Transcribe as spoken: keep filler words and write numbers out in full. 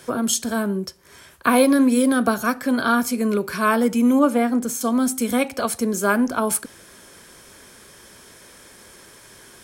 am Strand, einem jener barackenartigen Lokale, die nur während des Sommers direkt auf dem Sand auf